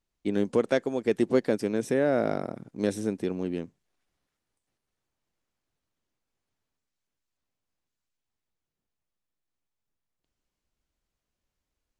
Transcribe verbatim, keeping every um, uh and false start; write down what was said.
Y no importa como qué tipo de canciones sea, me hace sentir muy bien.